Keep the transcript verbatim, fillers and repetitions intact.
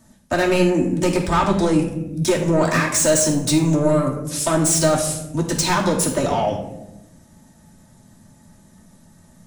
But I mean, they could probably get more access and do more fun stuff with the tablets that they all